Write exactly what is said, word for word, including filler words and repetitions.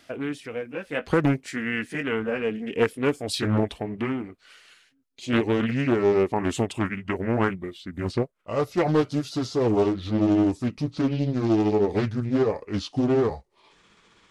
E sur L neuf, et après donc tu fais le, là, la ligne F neuf, anciennement trente-deux, qui relie euh, enfin le centre-ville de Rouen, elle, bah, c'est bien ça? Affirmatif, c'est ça, ouais. Je fais toutes les lignes euh, régulières et scolaires